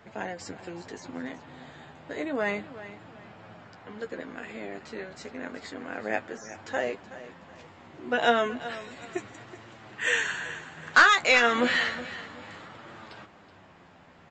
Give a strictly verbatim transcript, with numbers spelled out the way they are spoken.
I thought I had some food this morning. But anyway, I'm looking at my hair too, checking out, make sure my wrap is tight. But um, I am